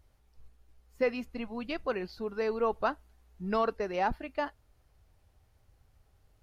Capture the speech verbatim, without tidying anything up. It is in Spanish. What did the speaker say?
Se distribuye por el sur de Europa, norte de África.